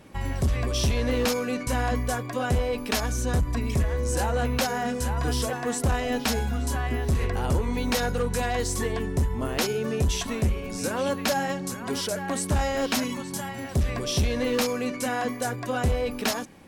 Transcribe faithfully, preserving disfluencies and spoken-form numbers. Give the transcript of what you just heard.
Мужчины улетают от твоей красоты, золотая, душа пустая ты. А у меня другая с ней, мои мечты. Золотая, душа пустая ты. Мужчины улетают от твоей красоты.